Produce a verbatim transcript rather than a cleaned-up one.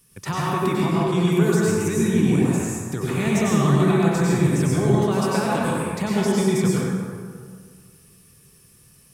Top fifty public universities in the U S through hands-on learning opportunities and world-class faculty, Temple students are